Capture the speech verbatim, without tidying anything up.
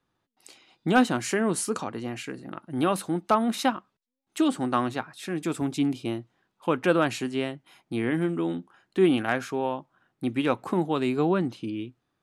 你要想深入思考这件事情啊，你要从当下，就从当下，甚至就从今天或者这段时间，你人生中对你来说你比较困惑的一个问题，